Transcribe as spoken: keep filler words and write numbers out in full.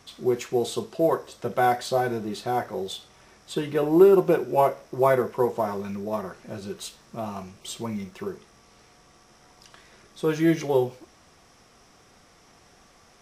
which will support the back side of these hackles, so you get a little bit wi wider profile in the water as it's um, swinging through. So as usual,